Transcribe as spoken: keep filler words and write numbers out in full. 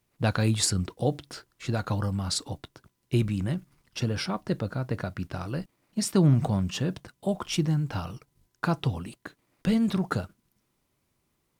Dacă aici sunt opt și dacă au rămas opt. Ei bine, cele șapte păcate capitale este un concept occidental, catolic, pentru că